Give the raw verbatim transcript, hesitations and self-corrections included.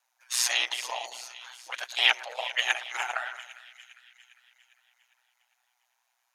sandy loam with ample organic matter.